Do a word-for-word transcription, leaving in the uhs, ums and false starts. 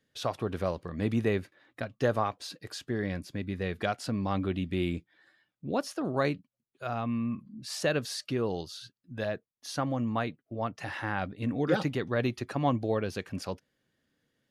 software developer. Maybe they've got DevOps experience. Maybe they've got some MongoDB. What's the right um, set of skills that someone might want to have in order yeah. to get ready to come on board as a consultant?